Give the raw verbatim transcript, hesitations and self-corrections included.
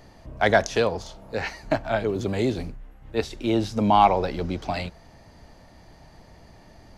I got chills. It was amazing. This is the model that you'll be playing.